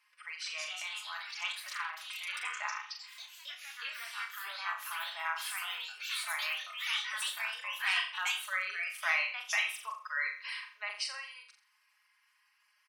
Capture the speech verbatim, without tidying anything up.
appreciate anyone who takes the time to do that. If you feel outside of our free, free, free, free, free Facebook group, make sure you